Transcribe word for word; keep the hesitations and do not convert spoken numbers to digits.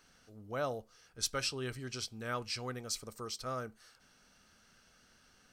well, especially if you're just now joining us for the first time.